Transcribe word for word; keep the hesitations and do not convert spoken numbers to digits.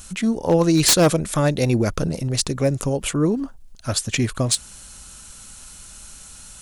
"Did you or the servant find any weapon in Mister Glenthorpe's room?" asked the Chief Constable.